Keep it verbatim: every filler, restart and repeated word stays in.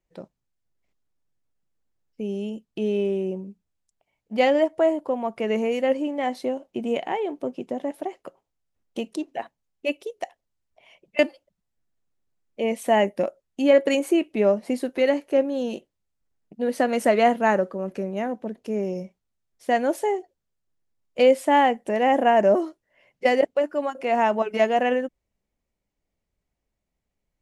Sí, y ya después como que dejé de ir al gimnasio y dije, ay, un poquito de refresco. ¿Qué quita? ¿Qué quita? El- Exacto. Y al principio, si supieras que a mí, no, o sea, me sabía raro, como que me hago porque, o sea, no sé. Exacto, era raro. Ya después como que ajá, volví a agarrar el...